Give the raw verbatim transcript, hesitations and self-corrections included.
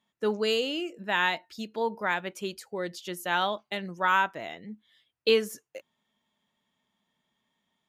the way that people gravitate towards Giselle and Robin is